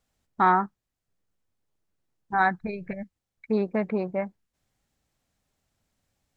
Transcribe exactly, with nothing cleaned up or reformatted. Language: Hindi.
हाँ हाँ ठीक है, ठीक है, ठीक है।